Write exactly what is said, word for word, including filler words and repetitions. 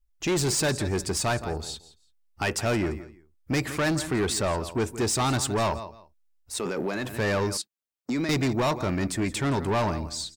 Jesus said to his disciples, I tell you, make friends for yourselves with dishonest wealth, so that when it fails, you may be welcome into eternal dwellings.